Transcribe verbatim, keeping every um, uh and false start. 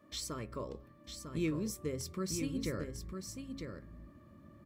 cycle. cycle. Use this procedure. Use this procedure.